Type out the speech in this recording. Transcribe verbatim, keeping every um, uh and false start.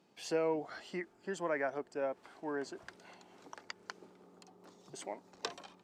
So here, here's what I got hooked up. Where is it? This one.